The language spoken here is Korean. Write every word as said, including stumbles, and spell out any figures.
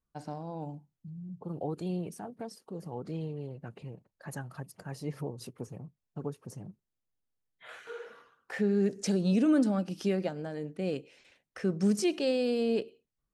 가서 음, 그럼 어디 샌프란시스코에서 어디가 이렇게 가장 가, 가시고 싶으세요? 가고 싶으세요? 그, 제가 이름은 정확히 기억이 안 나는데, 그 무지개